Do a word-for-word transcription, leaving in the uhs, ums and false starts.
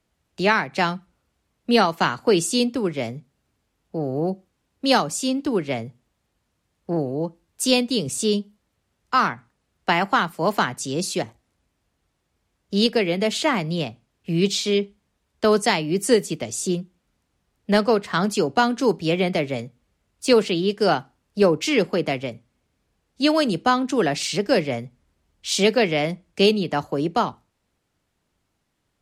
第二章，妙法会心度人。五、妙心度人。五、坚定心。二、白话佛法节选。一个人的善念、愚痴，都在于自己的心。能够长久帮助别人的人，就是一个有智慧的人。因为你帮助了十个人，十个人给你的回报。